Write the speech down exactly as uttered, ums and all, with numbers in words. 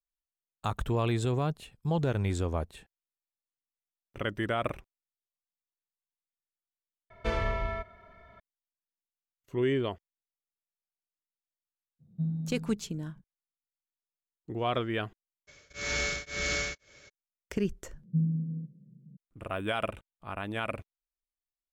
Aktualizovať, modernizovať. Retirar. Fluido. Tekutina. Guardia. Kryt. Rayar, arañar.